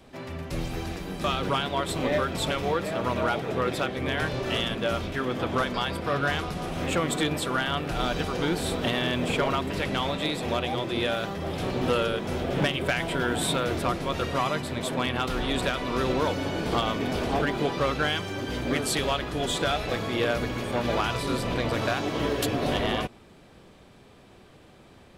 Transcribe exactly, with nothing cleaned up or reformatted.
Uh, Ryan Larson with Burton Snowboards. I run the rapid prototyping there, and uh, here with the Bright Minds program, showing students around uh, different booths and showing off the technologies and letting all the uh, the manufacturers uh, talk about their products and explain how they're used out in the real world. Um, pretty cool program. We get to see a lot of cool stuff like the uh, the conformal lattices and things like that. And